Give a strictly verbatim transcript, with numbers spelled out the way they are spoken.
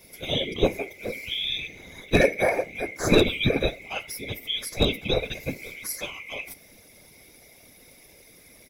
Perhaps in the first half,